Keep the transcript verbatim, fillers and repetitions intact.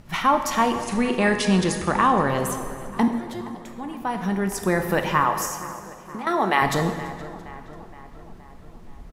how tight three air changes per hour is, imagine a twenty-five hundred square foot house. Now imagine